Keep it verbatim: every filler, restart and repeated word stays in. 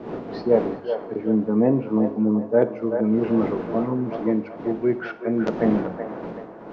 beneficiaris: ajuntaments, mancomunitats, organismes autònoms i ens públics que en depenguen.